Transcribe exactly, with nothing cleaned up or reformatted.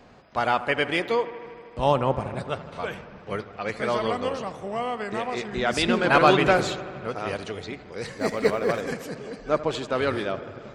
¿Para Pepe Prieto? No, no, para nada. Vale. Pues habéis quedado hablando dos, dos. La jugada de Navas y, y, y a mí no me Navas preguntas... No, te habías dicho que sí. Ya, bueno, vale, vale. No es por si te había olvidado.